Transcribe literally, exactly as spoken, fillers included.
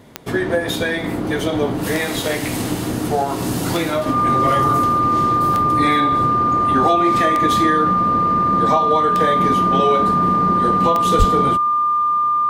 Three bay sink, gives them the hand sink for cleanup and whatever. And your holding tank is here. Your hot water tank is below it. Your pump system is